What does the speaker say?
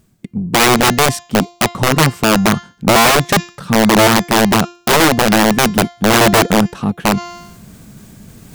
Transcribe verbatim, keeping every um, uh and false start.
ꯕꯪꯒ꯭ꯂꯥꯗꯦꯁꯀꯤ ꯑꯈꯧꯔꯥ ꯐꯥꯎꯕ ꯅꯣꯡꯆꯨꯞ ꯊꯪꯕ ꯃꯥꯏꯀꯩꯗ ꯑꯔꯣꯏꯕ ꯔꯦꯜꯋꯦꯒꯤ ꯂꯝꯕꯤ ꯑꯃ ꯊꯥꯈ꯭ꯔꯦ꯫